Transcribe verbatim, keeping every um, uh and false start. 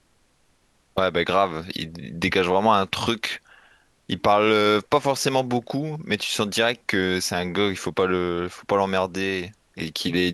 Ouais, bah grave, il il dégage vraiment un truc. Il parle euh, pas forcément beaucoup, mais tu sens direct que c'est un gars, il faut pas le, faut pas l'emmerder et qu'il est